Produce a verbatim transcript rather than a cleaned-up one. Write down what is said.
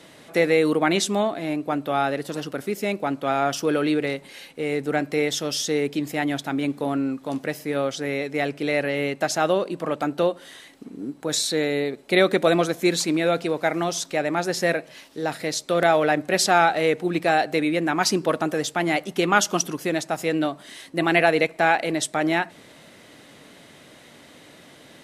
De urbanismo en cuanto a derechos de superficie, en cuanto a suelo libre eh, durante esos eh, quince años también con, con precios de, de alquiler eh, tasado y, por lo tanto, pues eh, creo que podemos decir, sin miedo a equivocarnos, que además de ser la gestora o la empresa eh, pública de vivienda más importante de España y que más construcción está haciendo de manera directa en España,